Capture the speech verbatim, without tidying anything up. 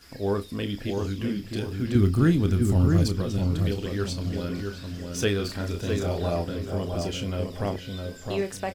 or maybe people or who do people who do agree with the former vice president to be able to hear someone say those kinds of things out loud in a position of. You expect